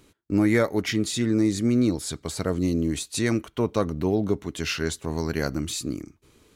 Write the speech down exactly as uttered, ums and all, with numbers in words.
Но я очень сильно изменился по сравнению с тем, кто так долго путешествовал рядом с ним.